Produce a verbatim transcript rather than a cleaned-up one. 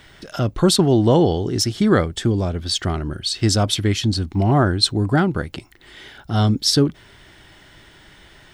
Uh, Percival Lowell is a hero to a lot of astronomers. His observations of Mars were groundbreaking. Um, so